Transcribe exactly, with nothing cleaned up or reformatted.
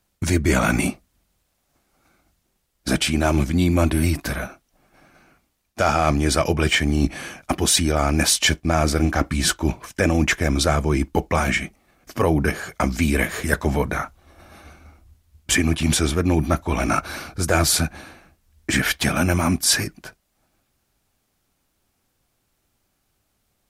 vybělaný. Začínám vnímat vítr. Tahá mě za oblečení a posílá nesčetná zrnka písku v tenoučkém závoji po pláži, v proudech a vírech jako voda. Přinutím se zvednout na kolena. Zdá se, že v těle nemám cit.